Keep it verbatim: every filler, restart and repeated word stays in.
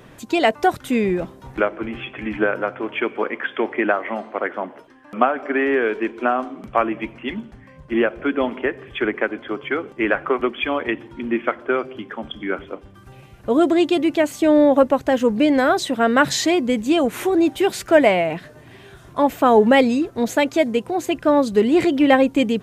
Pratiquer la torture. La police utilise la, la torture pour extorquer l'argent, par exemple. Malgré euh, des plaintes par les victimes, il y a peu d'enquêtes sur les cas de torture et la corruption est un des facteurs qui contribuent à ça. Rubrique éducation, reportage au Bénin sur un marché dédié aux fournitures scolaires. Enfin, au Mali, on s'inquiète des conséquences de l'irrégularité des